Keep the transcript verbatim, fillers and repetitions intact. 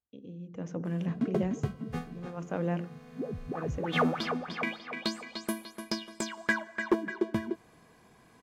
y te vas a poner las pilas y no me vas a hablar para hacer el trabajo.